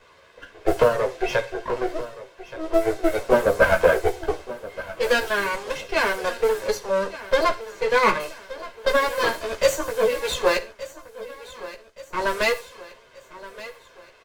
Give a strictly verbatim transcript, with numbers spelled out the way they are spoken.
بتعرف بشكل كلي بشكل بتتمنى انها تعجبك. اذا بنحكي عن فيلم اسمه طلب صناعي. طبعا اسم غريب شوي، علامات